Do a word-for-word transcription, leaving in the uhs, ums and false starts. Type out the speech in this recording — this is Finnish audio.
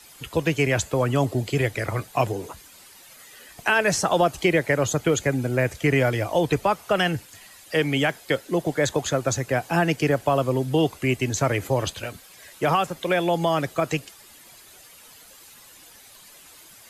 kotikirjastoon jonkun kirjakerhon avulla. Äänessä ovat kirjakerhossa työskennelleet kirjailija Outi Pakkanen, Emmi Jäkkö Lukukeskukselta sekä äänikirjapalvelu BookBeatin Sari Forström. Ja haastattelujen lomaan Kati...